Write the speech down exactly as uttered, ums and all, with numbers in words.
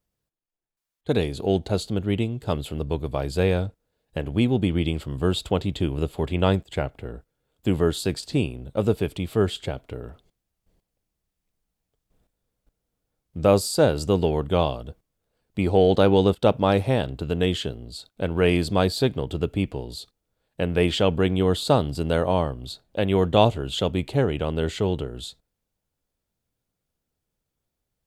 Today's Old Testament reading comes from the book of Isaiah, and we will be reading from verse twenty-two of the forty-ninth chapter through verse sixteen of the fifty-first chapter. Thus says the Lord God, Behold, I will lift up my hand to the nations, and raise my signal to the peoples, and they shall bring your sons in their arms, and your daughters shall be carried on their shoulders.